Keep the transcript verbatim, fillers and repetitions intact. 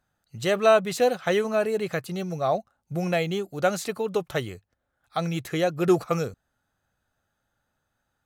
जेब्ला बिसोर हायुंआरि रैखाथिनि मुङाव बुंनायनि उदांस्रिखौ दबथायो, आंनि थैआ गोदौखाङो।